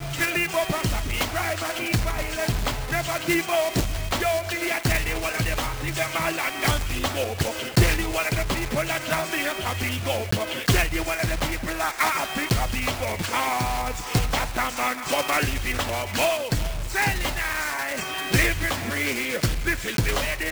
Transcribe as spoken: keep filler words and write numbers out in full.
Kill the bump and stop it, crime and eat violence. Never give up. Yo, me I tell you one of them massive them all land and big up. Tell you one of the people at Jamaica big up. Tell you one of the people at Africa big up. Cause that a man come a living for more. Selling I, living free. This is the way they